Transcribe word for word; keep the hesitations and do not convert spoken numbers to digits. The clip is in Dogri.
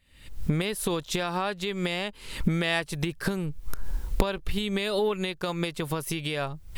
में सोचेआ हा जे में मैच दिक्खङ पर फ्ही में होरनें कम्में च फसी गेआ।